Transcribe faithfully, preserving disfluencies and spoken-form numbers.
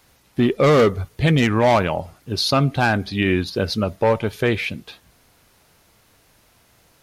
The herb pennyroyal is sometimes used as an abortifacient.